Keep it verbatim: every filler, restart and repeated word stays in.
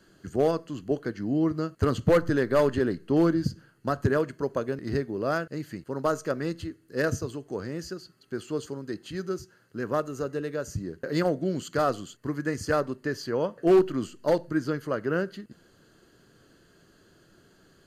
de votos, boca de urna, transporte ilegal de eleitores, material de propaganda irregular, enfim. Foram basicamente essas ocorrências, as pessoas foram detidas, levadas à delegacia. Em alguns casos, providenciado o T C O, outros, auto-prisão em flagrante.